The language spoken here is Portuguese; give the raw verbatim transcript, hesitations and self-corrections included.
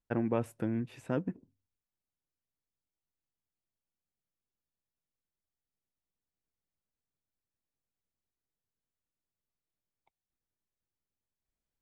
Eram bastante, sabe?